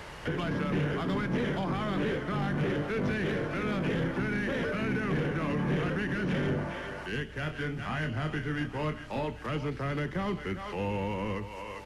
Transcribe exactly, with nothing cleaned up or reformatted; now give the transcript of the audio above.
Fletcher, Agowitz, O'Hara, Clark, Tootsie, Miller, Tootsie, Perdue, Jones, Rodriguez. Dear Captain, I am happy to report all present and accounted for.